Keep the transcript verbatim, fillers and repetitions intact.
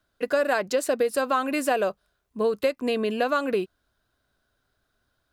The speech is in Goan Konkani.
आंबेडकर राज्यसभेचो वांगडी जालो, भोवतेक नेमिल्लो वांगडी.